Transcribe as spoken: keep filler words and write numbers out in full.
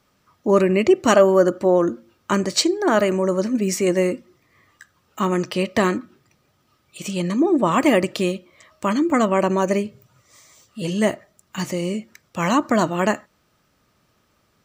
ஒரு நெடி பரவுவது போல் அந்த சின்ன அறை முழுவதும் வீசியது. அவன் கேட்டான், இது என்னமோ வாடை அடிக்கே, பனம்பழ வாடை மாதிரி. இல்லை, அது பலாப்பழ வாடை.